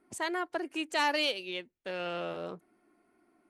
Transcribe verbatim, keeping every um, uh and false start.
sana pergi cari gitu.